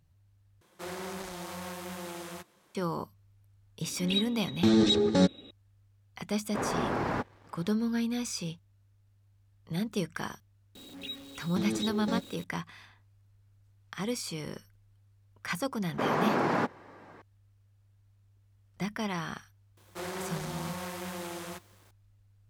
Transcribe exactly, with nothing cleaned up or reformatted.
今日一緒にいるんだよね。私たち子供がいないし、なんていうか友達のままっていうか、ある種家族なんだよね。だからその